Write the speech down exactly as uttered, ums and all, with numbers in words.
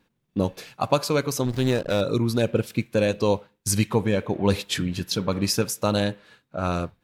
No a pak jsou jako samozřejmě uh, různé prvky, které to zvykově jako ulehčují, že třeba když se vstane uh,